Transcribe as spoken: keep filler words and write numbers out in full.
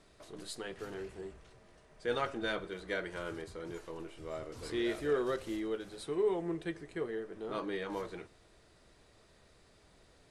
with the sniper and everything. See, I knocked him down, but there's a guy behind me, so I knew if I wanted to survive, I'd See, if you were a rookie, you would have just, oh, I'm going to take the kill here, but no. Not me. I'm always in a